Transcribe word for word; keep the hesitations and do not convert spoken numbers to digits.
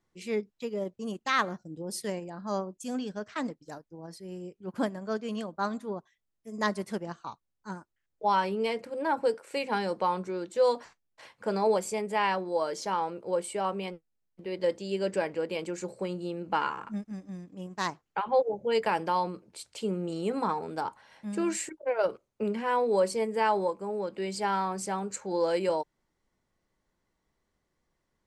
是这个比你大了很多岁，然后经历和看的比较多，所以如果能够对你有帮助，那就特别好啊。哇，应该那会非常有帮助。就可能我现在我想我需要面对的第一个转折点就是婚姻吧。嗯嗯嗯，明白。然后我会感到挺迷茫的，就嗯是你看我现在我跟我对象相处了有。